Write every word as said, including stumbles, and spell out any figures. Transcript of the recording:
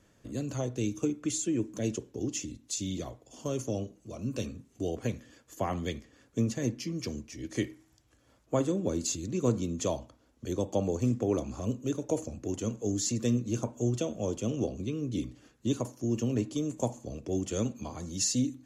印太地區必須要繼續保持自由、開放、穩定、和平、繁榮，並且係尊重主權。為咗維持呢個現狀，美國國務卿布林肯、美國國防部長奧斯汀以及澳洲外長黃英賢以及副總理兼國防部長馬爾斯